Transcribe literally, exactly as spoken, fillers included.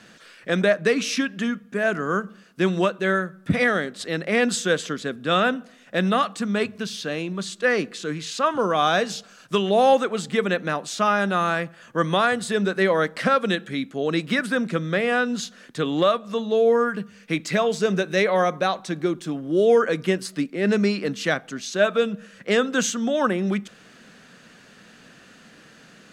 and that they should do better than what their parents and ancestors have done, and not to make the same mistakes. So he summarized the law that was given at Mount Sinai, reminds them that they are a covenant people, and he gives them commands to love the Lord. He tells them that they are about to go to war against the enemy in chapter seven. And this morning we